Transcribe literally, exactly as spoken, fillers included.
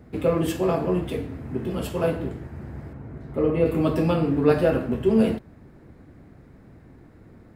Jadi kalau di sekolah kalau dicek, betul nggak sekolah itu? Kalau dia ke rumah teman belajar, betul nggak itu?